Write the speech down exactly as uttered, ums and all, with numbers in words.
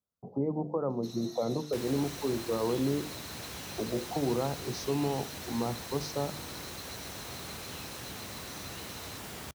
ukwiye gukora mu gihe utandukanye n'umukunzi wawe ni ugukura isomo ku makosa